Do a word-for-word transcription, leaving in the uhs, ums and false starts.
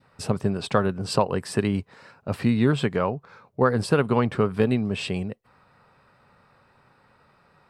something that started in Salt Lake City a few years ago, where instead of going to a vending machine,